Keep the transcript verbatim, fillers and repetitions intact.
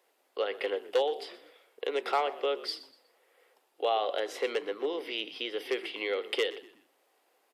like an adult in the comic books, while as him in the movie, he's a fifteen-year-old kid.